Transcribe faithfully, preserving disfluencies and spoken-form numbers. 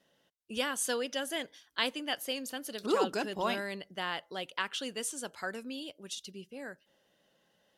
Yeah, so it doesn't, I think that same sensitive Ooh, child could point. learn that, like, actually this is a part of me, which, to be fair,